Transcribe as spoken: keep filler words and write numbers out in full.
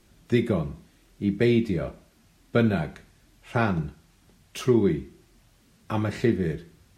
ddigon, i beidio, bynnag, rhan, trwy, am y llyfr,